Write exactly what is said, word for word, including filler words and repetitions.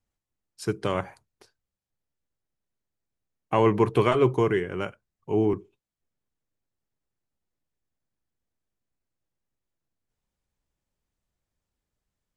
ستة واحد. او البرتغال وكوريا، لا. قول.